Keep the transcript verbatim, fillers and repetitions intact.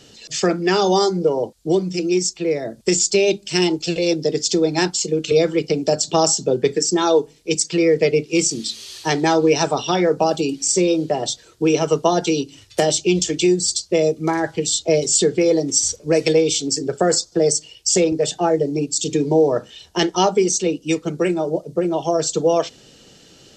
From now on, though, one thing is clear. The state can claim that it's doing absolutely everything that's possible, because now it's clear that it isn't. And now we have a higher body saying that. We have a body that introduced the market uh, surveillance regulations in the first place, saying that Ireland needs to do more. And obviously, you can bring a, bring a horse to water